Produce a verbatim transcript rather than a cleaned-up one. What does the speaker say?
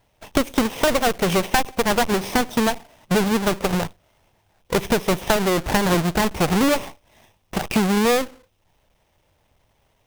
Qu'est-ce qu'il faudrait que je fasse pour avoir le sentiment de vivre pour moi? Est-ce que ce serait de prendre du temps pour lire, pour cuisiner,